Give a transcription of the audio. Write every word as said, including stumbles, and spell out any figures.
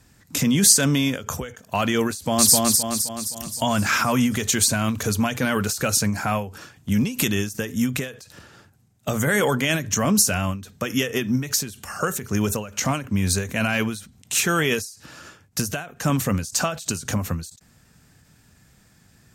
Can you send me a quick audio response on how you get your sound? Because Mike and I were discussing how unique it is that you get a very organic drum sound, but yet it mixes perfectly with electronic music. And I was curious, does that come from his touch? Does it come from his